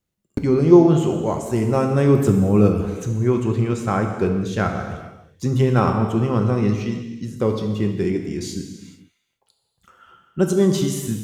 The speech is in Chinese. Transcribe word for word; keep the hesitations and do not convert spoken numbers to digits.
有人又问说，哇塞，那那又怎么了？怎么又昨天又杀一根下来？今天啊，昨天晚上延续一直到今天的一个跌势。那这边其实